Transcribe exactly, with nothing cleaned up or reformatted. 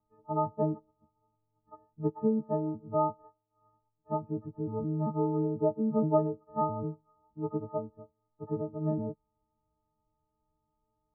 and I think the key thing is that some people feel you never really get even when it's time. Look at the photo, look at the minute.